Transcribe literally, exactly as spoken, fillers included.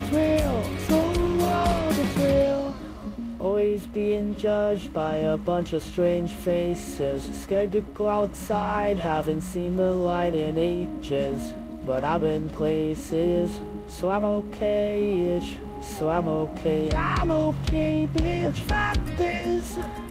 thrill, so world of thrill. Always being judged by a bunch of strange faces. Scared to go outside, haven't seen the light in ages. But I'm in places, so I'm okay-ish. So I'm okay, I'm okay, bitch, fuck this.